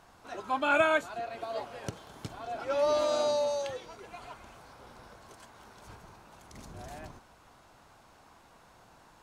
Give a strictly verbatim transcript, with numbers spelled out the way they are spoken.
Pojď, Maráš! Jo!